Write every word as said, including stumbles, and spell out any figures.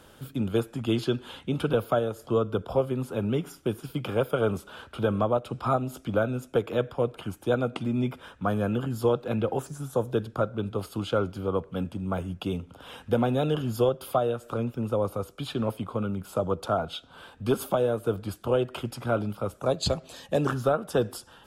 investigation into the fires throughout the province and makes specific reference to the Mmabatho Palms, Pilanesberg Airport, Christiana Clinic, Manyane Resort, and the offices of the Department of Social Development in Mahikeng. The Manyane Resort fire strengthens our suspicion of economic sabotage. These fires have destroyed critical infrastructure and resulted